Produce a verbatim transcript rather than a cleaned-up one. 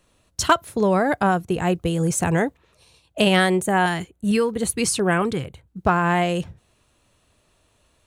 top floor of the Eide Bailly Center, and uh, you'll just be surrounded by